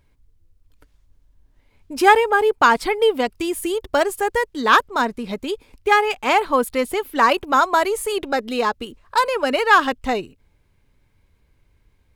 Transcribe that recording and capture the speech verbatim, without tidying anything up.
જ્યારે મારી પાછળની વ્યક્તિ સીટ પર સતત લાત મારતી હતી ત્યારે એર હોસ્ટેસે ફ્લાઇટમાં મારી સીટ બદલી આપી અને મને રાહત થઈ.